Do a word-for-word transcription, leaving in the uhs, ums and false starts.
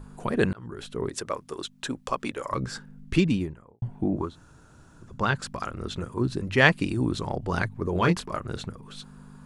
quite a number of stories about those two puppy dogs. Petey, you know, who was with a black spot on his nose, and Jackie, who was all black with a white spot on his nose.